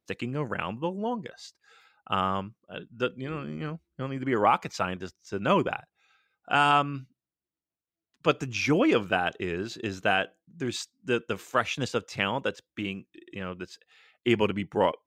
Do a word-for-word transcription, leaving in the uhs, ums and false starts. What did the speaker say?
sticking around the longest. Um, the, you know, you know, you don't need to be a rocket scientist to know that. Um, but the joy of that is, is that there's the, the freshness of talent that's being, you know, that's able to be brought